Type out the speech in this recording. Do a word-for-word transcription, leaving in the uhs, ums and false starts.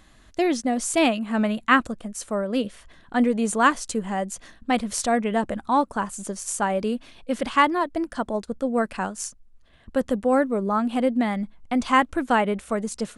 There is no saying how many applicants for relief under these last two heads might have started up in all classes of society if it had not been coupled with the workhouse. But the board were long-headed men and had provided for this difference.